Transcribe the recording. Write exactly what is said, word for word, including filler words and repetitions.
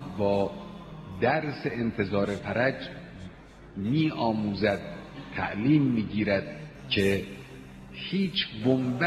با درس انتظار فرج می آموزد، تعلیم می گیرد که هیچ بنبه